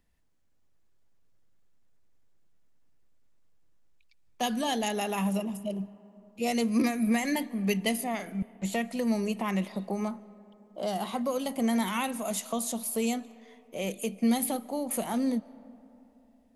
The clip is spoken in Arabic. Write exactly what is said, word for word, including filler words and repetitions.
طب لا لا لا لا، هسألك سؤال. يعني بما بما انك بتدافع بشكل مميت عن الحكومة، آه، احب اقول لك ان انا اعرف اشخاص شخصيا آه، اتمسكوا في امن